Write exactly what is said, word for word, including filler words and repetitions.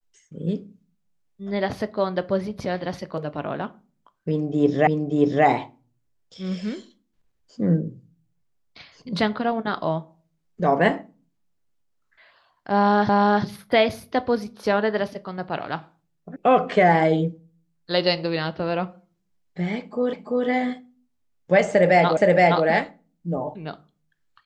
Sì. Nella seconda posizione della seconda parola. Quindi re. Quindi re. Mhm. Mm. C'è ancora una O. Dove? Uh, sesta posizione della seconda parola. Ok. L'hai già indovinato, vero? Pecore. Pecore. Può essere pecore? No, Può essere no, pecore? No. no.